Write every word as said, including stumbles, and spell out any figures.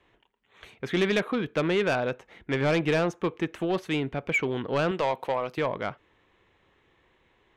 Jag skulle vilja skjuta med geväret, men vi har en gräns på upp till två svin per person och en dag kvar att jaga.